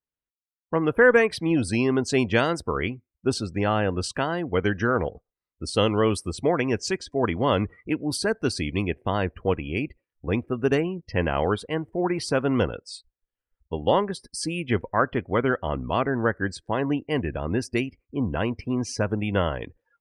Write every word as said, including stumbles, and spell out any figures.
From the Fairbanks Museum in Saint Johnsbury, this is the Eye on the Sky Weather Journal. The sun rose this morning at six forty-one. It will set this evening at five twenty-eight. Length of the day, ten hours and forty-seven minutes. The longest siege of Arctic weather on modern records finally ended on this date in nineteen seventy-nine.